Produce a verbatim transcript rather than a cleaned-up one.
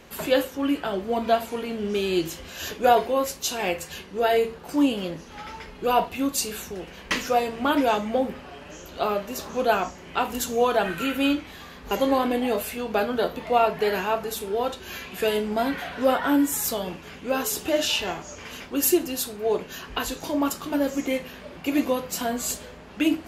fearfully and wonderfully made. You are God's child. You are a queen. You are beautiful. If you are a man, you are among uh, these people that have this word I'm giving. I don't know how many of you, but I know that people out there that have this word. If you are a man, you are handsome. You are special. Receive this word as you come out, come out every day, giving God thanks, being